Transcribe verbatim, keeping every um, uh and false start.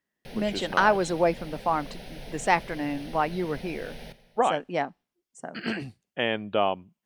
mention, nice. I was away from the farm t- this afternoon while you were here. Right. So, yeah. So. And um,